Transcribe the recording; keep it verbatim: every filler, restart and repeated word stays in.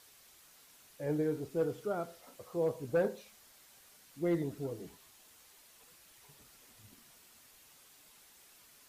And there's a set of straps across the bench waiting for me.